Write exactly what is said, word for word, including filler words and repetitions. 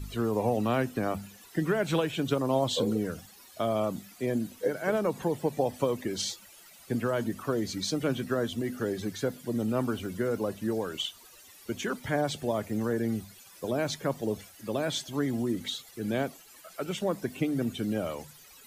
through the whole night now. Congratulations on an awesome year. Um, and, and I know Pro Football Focus can drive you crazy. Sometimes it drives me crazy, except when the numbers are good like yours. But your pass blocking rating the last couple of the last three weeks in that, I just want the kingdom to know